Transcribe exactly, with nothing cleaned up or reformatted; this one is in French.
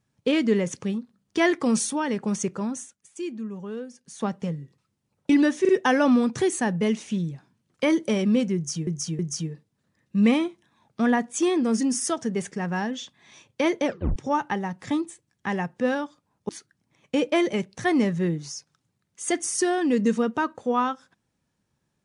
et de l'esprit, quelles qu'en soient les conséquences, si douloureuses soient-elles. Il me fut alors montré sa belle-fille. Elle est aimée de Dieu, Dieu, Dieu. Mais on la tient dans une sorte d'esclavage. Elle est proie à la crainte, à la peur, et elle est très nerveuse. Cette sœur ne devrait pas croire